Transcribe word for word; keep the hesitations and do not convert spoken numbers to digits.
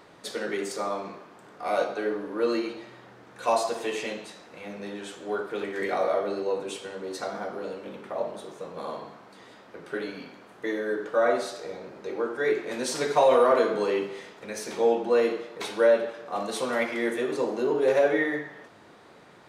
Spinnerbaits, um, uh, they're really cost efficient and they just work really great. I, I really love their spinnerbaits. Haven't had really many problems with them. Um, they're pretty fair priced and they work great. And this is a Colorado blade, and it's the gold blade. It's red. Um, this one right here, if it was a little bit heavier,